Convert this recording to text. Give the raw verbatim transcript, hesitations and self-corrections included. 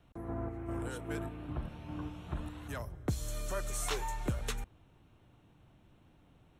Yo, Percocet, yeah.